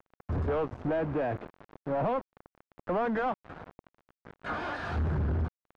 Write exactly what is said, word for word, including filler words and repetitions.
The old sled deck. Well, come on, girl.